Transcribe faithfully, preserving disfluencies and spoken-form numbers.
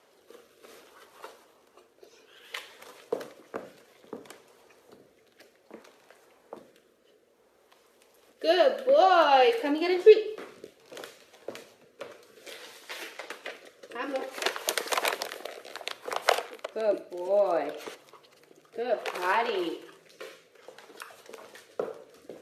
Good boy. Come and get a treat. Have more. Good boy. Good potty.